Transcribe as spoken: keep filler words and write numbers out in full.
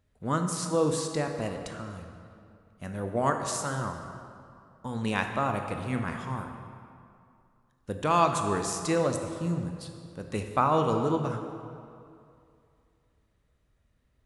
One slow step at a time, and there warn't a sound, only I thought I could hear my heart. The dogs were as still as the humans, but they followed a little behind.